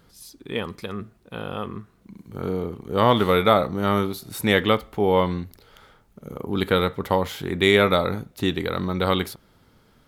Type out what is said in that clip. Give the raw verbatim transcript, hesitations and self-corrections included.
egentligen. Um... Jag har aldrig varit där, men jag har sneglat på um, olika reportageidéer där tidigare, men det har liksom